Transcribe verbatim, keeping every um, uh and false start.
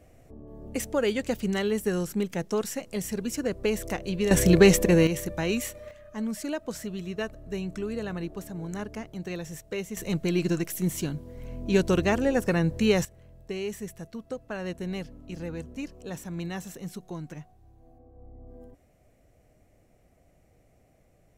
Es por ello que a finales de dos mil catorce, el Servicio de Pesca y Vida Silvestre de ese país anunció la posibilidad de incluir a la mariposa monarca entre las especies en peligro de extinción y otorgarle las garantías de ese estatuto para detener y revertir las amenazas en su contra.